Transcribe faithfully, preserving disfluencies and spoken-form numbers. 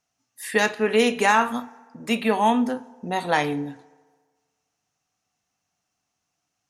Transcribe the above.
fut appelée gare d'Eguerande-Merlijn.